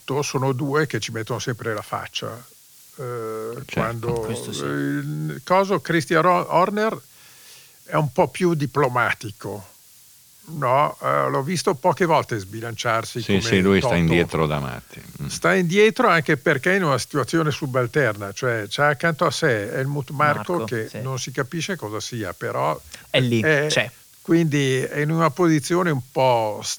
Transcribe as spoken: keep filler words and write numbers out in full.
sono due che ci mettono sempre la faccia. Eh, certo, quando sì. il coso Christian Horner è un po' più diplomatico, no? Eh, l'ho visto poche volte sbilanciarsi. Sì, come sì, lui Toto. Sta indietro da matti. Mm. Sta indietro anche perché è in una situazione subalterna, cioè c'è accanto a sé Helmut Marko, Marco, che sì. non si capisce cosa sia, però è lì, è, c'è. Quindi è in una posizione un po'